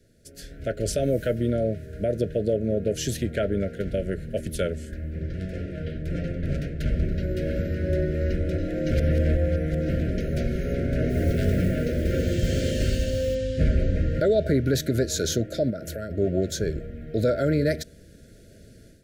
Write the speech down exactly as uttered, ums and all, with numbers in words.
Taką samą kabiną, bardzo podobną do wszystkich kabin okrętowych oficerów. O R P Błyskawica saw combat throughout World War Two, although only an ex